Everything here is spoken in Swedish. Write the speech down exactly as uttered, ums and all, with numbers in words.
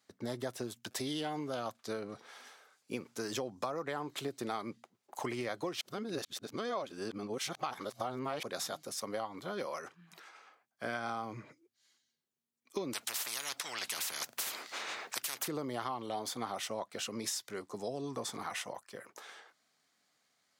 ett negativt beteende, att du inte jobbar ordentligt, dina kollegor känner gör men då arbetar man på det sättet som vi andra gör. Eh, underpresterar på olika sätt. Det kan till och med handla om såna här saker som missbruk och våld och såna här saker.